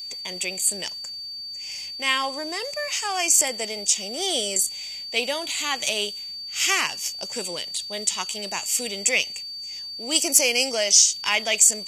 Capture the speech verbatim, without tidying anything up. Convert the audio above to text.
and drink some milk. Now, remember how I said that in Chinese, they don't have a have equivalent when talking about food and drink. We can say in English, I'd like some